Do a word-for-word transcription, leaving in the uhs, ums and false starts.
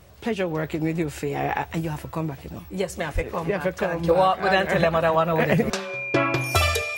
Pleasure working with you, Faye. I, I, you have to come back, you know. Yes, may I have to come. You have to come. You walk with and tell them what I want to do.